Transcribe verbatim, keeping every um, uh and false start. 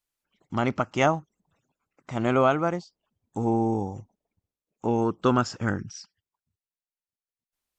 Manny Pacquiao, Canelo Álvarez o, o Thomas Hearns.